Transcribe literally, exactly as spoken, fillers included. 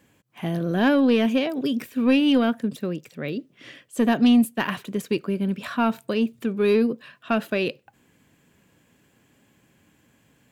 Hello, we are here, week three. Welcome to week three. So that means that after this week, we're going to be halfway through, halfway